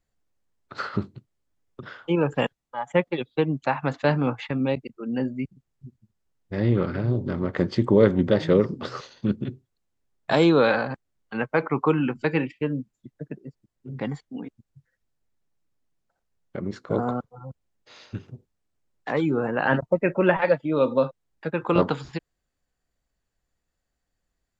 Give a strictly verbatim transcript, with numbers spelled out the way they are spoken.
ايوه فاهم. انا فاكر الفيلم بتاع احمد فهمي وهشام ماجد والناس دي. ايوه، ها لما كان شيكو واقف بيبيع شاورما. ايوه انا فاكره، كل فاكر الفيلم، مش فاكر اسمه، كان اسمه ايه؟ خميس كاكا. آه ايوه، لا انا فاكر كل حاجه فيه والله، فاكر كل طب التفاصيل.